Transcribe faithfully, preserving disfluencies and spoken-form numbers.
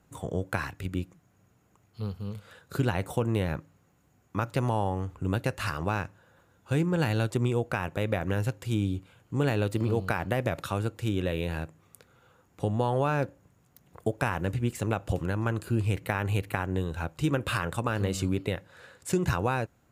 ของโอกาสพี่บิ๊กคือหลายคนเนี่ยมักจะมองหรือมักจะถามว่าเฮ้ยเมื่อไหร่เราจะมีโอกาสไปแบบนั้นสักทีเมื่อไหร่เราจะมีโอกาสได้แบบเขาสักทีอะไรอย่างเงี้ยครับผมมองว่าโอกาสนะพี่บิ๊กสำหรับผมนะมันคือเหตุการณ์เหตุการณ์หนึ่งครับที่มันผ่านเข้ามาในชีวิตเนี่ยซึ่งถามว่า